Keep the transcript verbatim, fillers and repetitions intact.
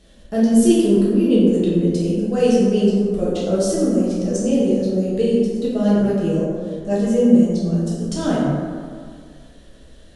And in seeking communion with the divinity, the ways and means of approach are assimilated as nearly as may be to the divine ideal that is in men's minds at the time.